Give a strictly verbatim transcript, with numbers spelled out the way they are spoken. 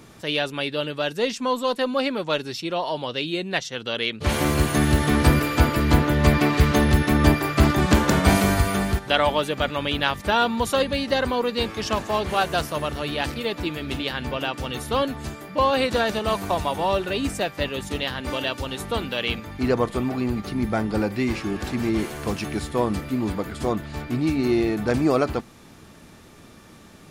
طی از میدان ورزش موضوعات مهم ورزشی را آماده نشر داریم. در آغاز برنامه این هفته مصاحبه‌ای در مورد انکشافات و دستاوردهای اخیر تیم ملی هندبال افغانستان با هدایت الله کاموال رئیس فدراسیون هندبال افغانستان داریم. اینا براتون میگیم تیم بنگلادش و تیم تاجیکستان، تیم ازبکستان اینی دمی حالت